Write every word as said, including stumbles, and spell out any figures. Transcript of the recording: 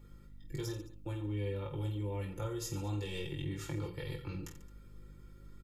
Because in, when we are, when you are in Paris in one day, you think, okay, I'm